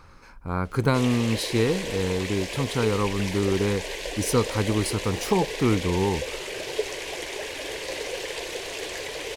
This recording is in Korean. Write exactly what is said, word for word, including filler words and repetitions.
아, 그 당시에 에, 우리 청취자 여러분들의 있어 가지고 있었던 추억들도